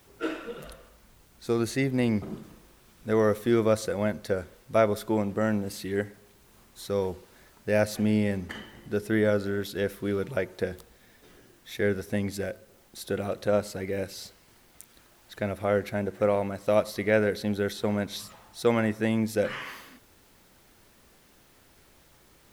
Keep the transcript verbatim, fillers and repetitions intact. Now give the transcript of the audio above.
So this evening, there were a few of us that went to Bible school in Bern this year. So they asked me and the three others if we would like to share the things that stood out to us, I guess. It's kind of hard trying to put all my thoughts together. It seems there's so much, so many things that